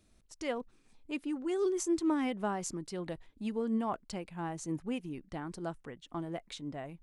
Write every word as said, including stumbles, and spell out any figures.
Still, if you will listen to my advice, Matilda, you will not take Hyacinth with you down to Luffbridge on election day.